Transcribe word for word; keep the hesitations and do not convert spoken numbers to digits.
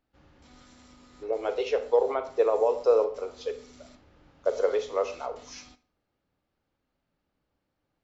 La mateixa forma té la volta del transsepte, que travessa les naus.